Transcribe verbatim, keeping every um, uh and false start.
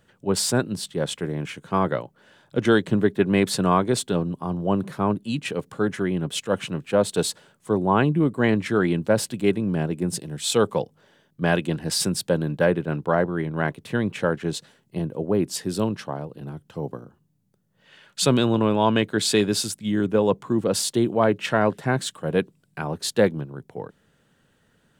was sentenced yesterday in Chicago. A jury convicted Mapes in August on, on one count each of perjury and obstruction of justice for lying to a grand jury investigating Madigan's inner circle. Madigan has since been indicted on bribery and racketeering charges and awaits his own trial in October. Some Illinois lawmakers say this is the year they'll approve a statewide child tax credit. Alex Stegman reports.